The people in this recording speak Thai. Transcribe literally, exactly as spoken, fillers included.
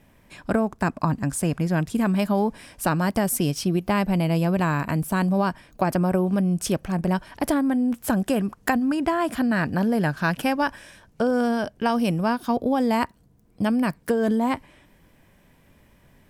โรคตับอ่อนอักเสบในส่วนที่ทำให้เขาสามารถจะเสียชีวิตได้ภายในระยะเวลาอันสั้นเพราะว่ากว่าจะมารู้มันเฉียบพลันไปแล้วอาจารย์มันสังเกตกันไม่ได้ขนาดนั้นเลยเหรอคะแค่ว่าเออเราเห็นว่าเขาอ้วนและน้ำหนักเกินและ